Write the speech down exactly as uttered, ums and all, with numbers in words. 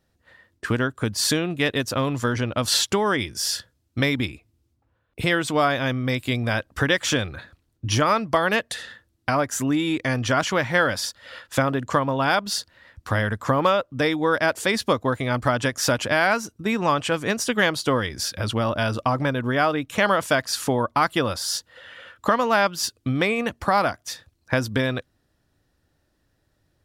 Twitter could soon get its own version of stories. Maybe. Here's why I'm making that prediction. John Barnett, Alex Lee, and Joshua Harris founded Chroma Labs. Prior to Chroma, they were at Facebook working on projects such as the launch of Instagram Stories, as well as augmented reality camera effects for Oculus. Chroma Labs' main product has been